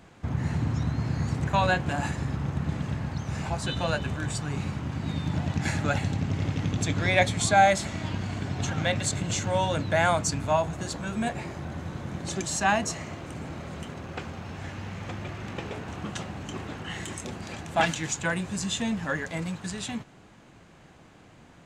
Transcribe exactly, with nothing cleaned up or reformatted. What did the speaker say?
Call that the, also call that the Bruce Lee. But it's a great exercise. Tremendous control and balance involved with this movement. Switch sides. Find your starting position or your ending position.